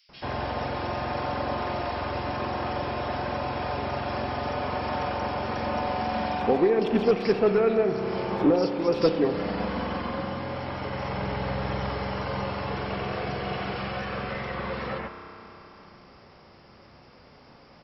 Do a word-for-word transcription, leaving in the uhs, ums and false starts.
On voit un petit peu ce que ça donne là sur la station.